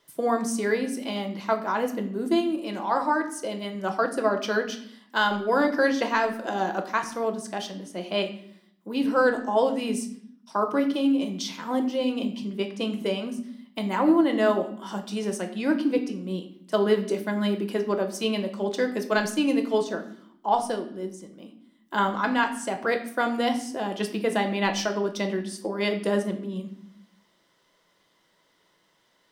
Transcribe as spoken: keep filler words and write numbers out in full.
Form series and how God has been moving in our hearts and in the hearts of our church, um, we're encouraged to have a, a pastoral discussion to say, hey, we've heard all of these heartbreaking and challenging and convicting things, and now we want to know, oh, Jesus, like you're convicting me to live differently because what I'm seeing in the culture, because what I'm seeing in the culture also lives in me. Um, I'm not separate from this. Uh, just because I may not struggle with gender dysphoria doesn't mean